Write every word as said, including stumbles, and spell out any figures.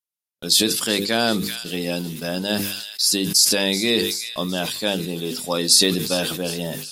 Le site fréquent, Brian Bennett, s'est distingué en marquant les trois essais de Berberian.